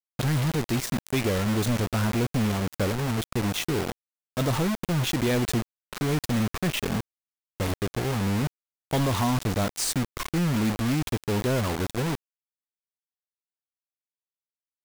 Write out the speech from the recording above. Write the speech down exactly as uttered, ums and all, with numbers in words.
but I had a decent figure and was not a bad-looking young fellow, I was pretty sure. And I hoped I should be able to create an impression, favourable, I mean, on the heart of that supremely beautiful girl as well.